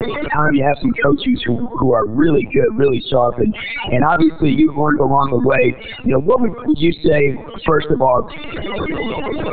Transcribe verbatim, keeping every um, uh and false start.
time you have some coaches who, who are really good, really sharp, and, and obviously you've learned along the way. You know, what would you say, first of all,